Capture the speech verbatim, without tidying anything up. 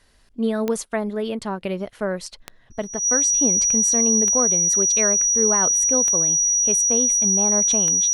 Neil was friendly and talkative at first, but at the first hint concerning the Gordons which Eric threw out skillfully, his face and manner changed.